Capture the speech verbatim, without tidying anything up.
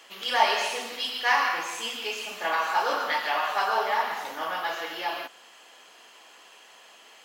En definitiva, esto implica decir que es un trabajador, una trabajadora, en su enorme mayoría